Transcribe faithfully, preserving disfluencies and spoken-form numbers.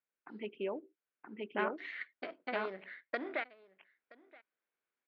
Cảm thấy thiếu, cảm thấy Đó, thiếu. ê, Đó. ê, tính ra tính ra